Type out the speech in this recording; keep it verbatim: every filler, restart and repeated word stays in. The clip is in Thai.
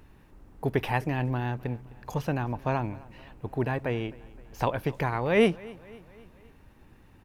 กูไปแคสงานมาเป็นโฆษณาหมักฝรั่งแล้วกูได้ไปเซาท์แอฟริกาเว้ย